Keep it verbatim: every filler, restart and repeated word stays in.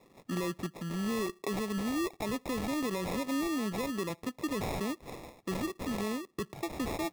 Il a été publié aujourd'hui à l'occasion de la Journée mondiale de la population. Vous pouvez et professeurs